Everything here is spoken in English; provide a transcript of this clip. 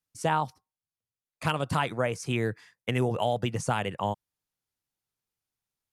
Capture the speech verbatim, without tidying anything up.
South, kind of a tight race here, and it will all be decided on